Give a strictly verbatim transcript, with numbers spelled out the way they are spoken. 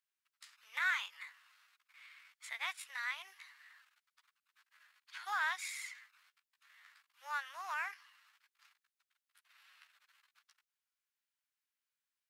nine. So that's nine plus one more.